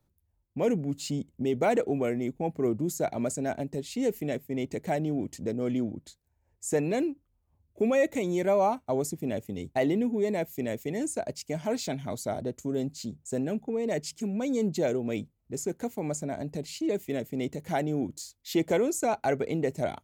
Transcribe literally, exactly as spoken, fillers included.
Marubuci, mai ba da umarni kuma furodusa a masana'antar shirya fina-finai ta Kannywood da Nollywood. Sannan kuma yakan yi rawa a wasu fina-finai. Ali Nuhu yana fina-finansa a cikin harshen Hausa da Turanci, sannan kuma yana cikin manyan jarumai da suka kafa masana'antar shirya fina-finai ta Kannywood. Shekarunsa arba'in da tara.